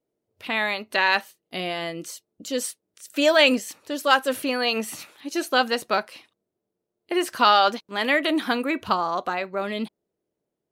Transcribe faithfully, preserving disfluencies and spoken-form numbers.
parent death and just feelings. There's lots of feelings. I just love this book. It is called Leonard and Hungry Paul by Ronan.